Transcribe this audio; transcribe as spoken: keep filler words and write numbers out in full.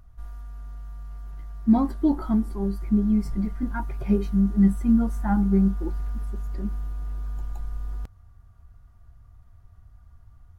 Multiple consoles can be used for different applications in a single sound reinforcement system.